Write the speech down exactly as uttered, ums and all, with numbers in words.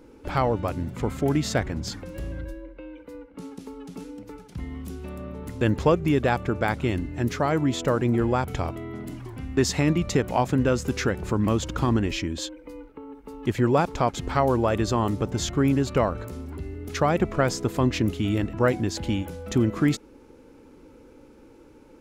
Power button for forty seconds. Then plug the adapter back in and try restarting your laptop. This handy tip often does the trick for most common issues. If your laptop's power light is on but the screen is dark, try to press the function key and brightness key to increase